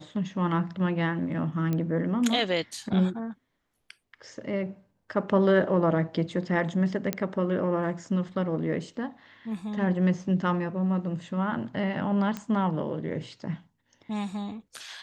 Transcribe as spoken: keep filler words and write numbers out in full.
olsun. Şu an aklıma gelmiyor hangi bölüm ama Evet. hani Aha. e, kapalı olarak geçiyor. Tercümesi de kapalı olarak sınıflar oluyor işte. Hı hı. Tercümesini tam yapamadım şu an. E, onlar sınavla oluyor işte. Hı hı.